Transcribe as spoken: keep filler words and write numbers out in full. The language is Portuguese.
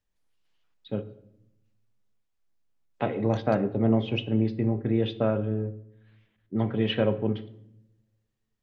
certo? Pá, e lá está, eu também não sou extremista e não queria estar, eh, não queria chegar ao ponto.